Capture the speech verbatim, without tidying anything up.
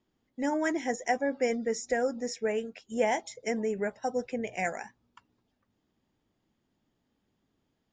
No one has ever been bestowed this rank yet in the Republican era.